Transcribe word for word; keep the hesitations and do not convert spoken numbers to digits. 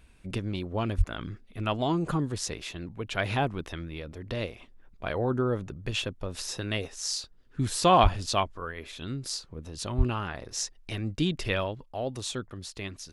give me one of them in a long conversation which I had with him the other day, by order of the Bishop of Senés, who saw his operations with his own eyes, and detailed all the circumstances